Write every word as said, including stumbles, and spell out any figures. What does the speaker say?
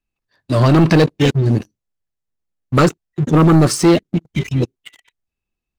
لو هنام ثلاث ايام هنام. بس الدراما النفسيه